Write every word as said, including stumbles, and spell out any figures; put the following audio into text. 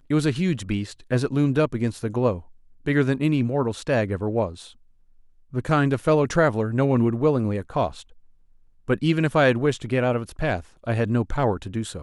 It was a huge beast as it loomed up against the glow, bigger than any mortal stag ever was. The kind of fellow traveler no one would willingly accost. But even if I had wished to get out of its path, I had no power to do so.